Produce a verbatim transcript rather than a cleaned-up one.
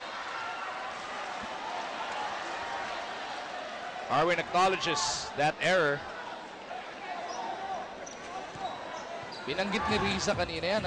Arwin acknowledges that error. Binanggit ni Riza kanina yan.